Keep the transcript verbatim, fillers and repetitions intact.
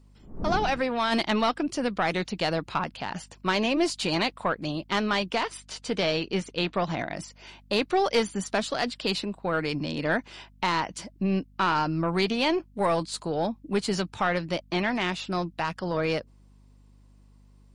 Hello, everyone, and welcome to the Brighter Together podcast. My name is Janet Courtney, and my guest today is April Harris. April is the Special Education Coordinator at uh, Meridian World School, which is a part of the International Baccalaureate